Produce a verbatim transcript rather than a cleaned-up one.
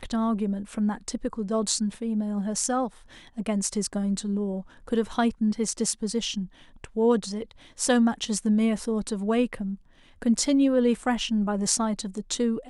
direct argument from that typical Dodgson female herself against his going to law could have heightened his disposition towards it so much as the mere thought of Wakem, continually freshened by the sight of the two